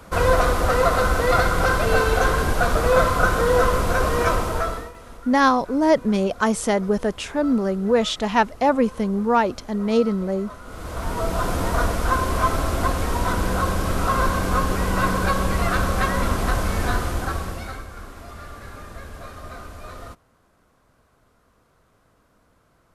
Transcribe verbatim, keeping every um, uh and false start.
"Now let me," I said with a trembling wish to have everything right and maidenly.